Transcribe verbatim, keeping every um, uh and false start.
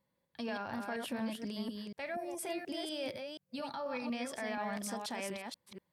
Yeah, unfortunately. Pero recently, yung awareness around sa child